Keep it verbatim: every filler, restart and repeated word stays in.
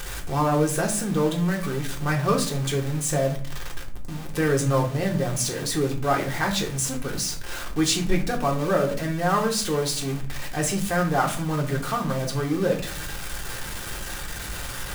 While I was thus indulging my grief, my host entered and said, "There is an old man downstairs who has brought your hatchet and slippers, which he picked up on the road, and now restores to you, as he found out from one of your comrades where you lived."